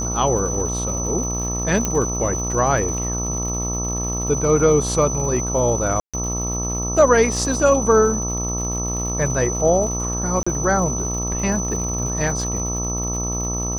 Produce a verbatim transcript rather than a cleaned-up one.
hour or so, and were quite dry again, the dodo suddenly called out, "The race is over!" And they all crowded round it, panting and asking,